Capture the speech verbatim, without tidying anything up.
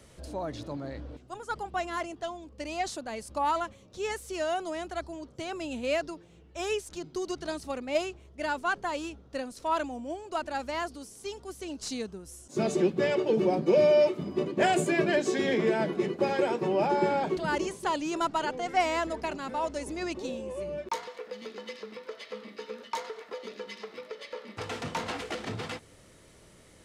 Forte também. Vamos acompanhar então um trecho da escola que esse ano entra com o tema enredo Eis que tudo transformei, Gravataí transforma o mundo através dos cinco sentidos. Mas que o tempo guardou essa energia que para no ar. Clarissa Lima para a T V E no Carnaval dois mil e quinze.